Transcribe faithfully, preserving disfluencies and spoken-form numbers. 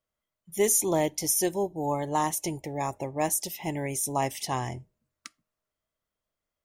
This led to civil war lasting throughout the rest of Henry's lifetime.